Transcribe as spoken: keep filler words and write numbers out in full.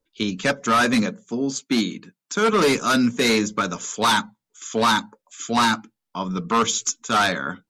He kept driving at full speed, totally unfazed by the flap, flap, flap of the burst tire.